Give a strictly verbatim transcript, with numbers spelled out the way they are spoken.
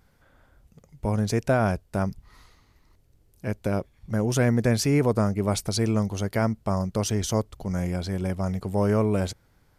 Pohdin sitä, että, että me useimmiten siivotaankin vasta silloin, kun se kämppä on tosi sotkunen ja siellä ei vaan niin kuin voi olla.